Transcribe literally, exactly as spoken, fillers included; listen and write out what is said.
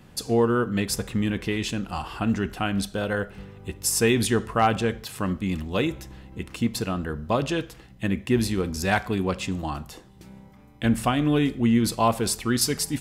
This order makes the communication a hundred times better. It saves your project from being late, it keeps it under budget, and it gives you exactly what you want. And finally, we use Office three sixty-five